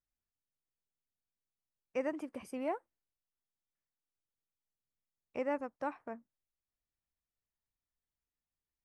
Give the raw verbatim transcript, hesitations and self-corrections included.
ايه ده انتي بتحسبيها؟ ايه ده، طب تحفة.